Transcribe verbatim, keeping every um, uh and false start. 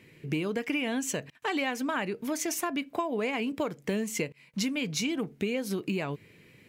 B o da criança. Aliás, Mário, você sabe qual é a importância de medir o peso e a altura